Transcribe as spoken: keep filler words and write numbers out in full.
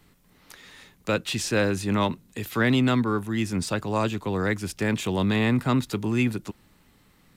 But she says, you know, if for any number of reasons, psychological or existential, a man comes to believe that the